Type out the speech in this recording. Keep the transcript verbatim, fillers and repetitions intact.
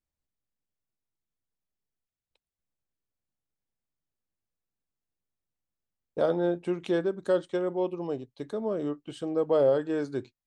Yani Türkiye'de birkaç kere Bodrum'a gittik ama yurt dışında bayağı gezdik.